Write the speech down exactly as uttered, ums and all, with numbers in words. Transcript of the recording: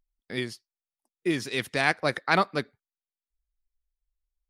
is is if Dak, like, I don't like